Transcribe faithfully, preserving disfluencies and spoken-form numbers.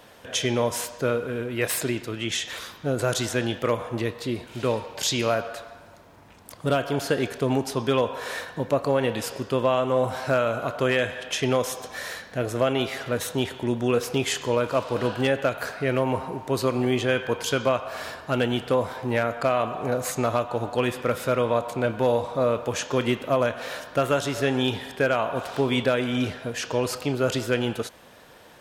činnost jeslí, tudíž zařízení pro děti do tří let. Vrátím se i k tomu, co bylo opakovaně diskutováno, a to je činnost takzvaných lesních klubů, lesních školek a podobně, tak jenom upozorňuji, že je potřeba, a není to nějaká snaha kohokoliv preferovat nebo poškodit, ale ta zařízení, která odpovídají školským zařízením, to